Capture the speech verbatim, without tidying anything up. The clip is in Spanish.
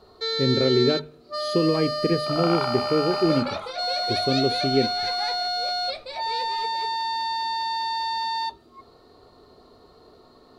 En realidad, solo hay tres modos de juego únicos, que son los siguientes.